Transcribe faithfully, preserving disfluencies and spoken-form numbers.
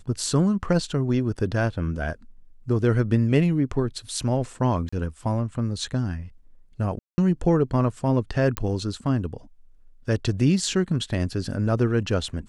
But so impressed are we with the datum that, though there have been many reports of small frogs that have fallen from the sky, not one report upon a fall of tadpoles is findable, that to these circumstances another adjustment